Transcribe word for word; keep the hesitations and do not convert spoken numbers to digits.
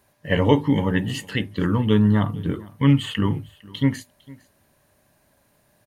Elle recouvre les districts londoniens de Hounslow, Kingston,